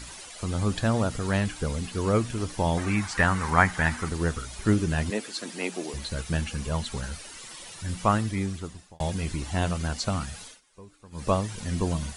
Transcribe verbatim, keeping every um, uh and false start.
From the hotel at the ranch village, the road to the fall leads down the right bank of the river, through the magnificent maple woods I've mentioned elsewhere, and fine views of the fall may be had on that side, both from above and below.